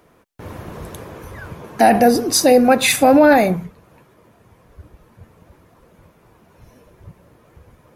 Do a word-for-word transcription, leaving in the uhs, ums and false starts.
That doesn't say much for mine.